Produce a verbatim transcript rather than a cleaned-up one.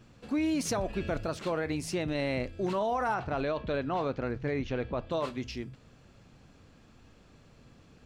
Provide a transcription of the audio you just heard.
Qui siamo qui per trascorrere insieme un'ora tra le otto e le nove, tra le tredici e le quattordici.